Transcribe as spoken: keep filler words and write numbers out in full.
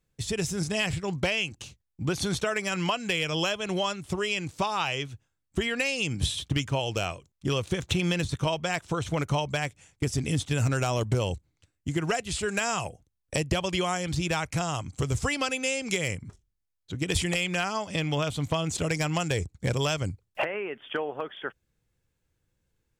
Citizens National Bank. Listen starting on Monday at eleven, one, three, and five for your names to be called out. You'll have fifteen minutes to call back. First one to call back gets an instant one hundred dollars bill. You can register now at W I M Z dot com for the free money name game. So get us your name now, and we'll have some fun starting on Monday at eleven. Hey, it's Joel Hoekstra.